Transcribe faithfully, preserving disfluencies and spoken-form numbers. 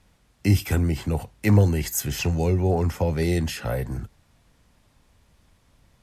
Ich kann mich noch immer nicht zwischen Volvo und V W entscheiden.